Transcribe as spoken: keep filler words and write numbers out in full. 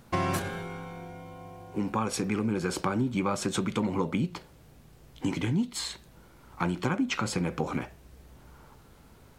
Umpál se Vilomil ze spání, dívá se, co by to mohlo být. Nikde nic. Ani travička se nepohne.